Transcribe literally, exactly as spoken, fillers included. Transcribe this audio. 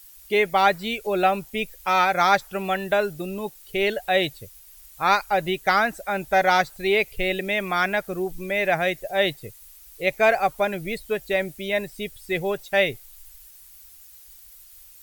मुक्केबाजी ओलम्पिक आ राष्ट्रमंडल दुनुक खेल अछि आ अधिकांश अन्तर्राष्ट्रीय खेलमे मानक रूपमे रहैत अछि, एकर अपन विश्व चैम्पियनशिप सेहो छै।